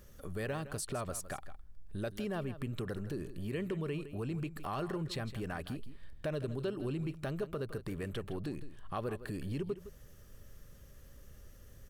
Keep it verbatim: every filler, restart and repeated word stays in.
Vera Caslavska லத்தீனாவை பின்தொடர்ந்து இரண்டு முறை ஒலிம்பிக் ஆல்ரவுண்ட் சாம்பியனாகி தனது முதல் ஒலிம்பிக் தங்கப்பதக்கத்தை வென்றபோது அவருக்கு இருபத்தி